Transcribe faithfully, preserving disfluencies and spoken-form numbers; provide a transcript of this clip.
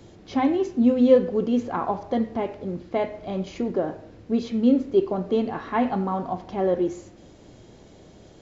Chinese New Year goodies are often packed in fat and sugar which means they contain a high amount of calories